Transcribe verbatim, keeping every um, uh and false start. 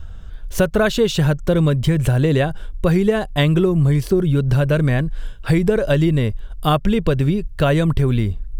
सतराशे शहात्तर मध्ये झालेल्या पहिल्या अँग्लो म्हैसूर युद्धादरम्यान हैदर अलीने आपली पदवी कायम ठेवली.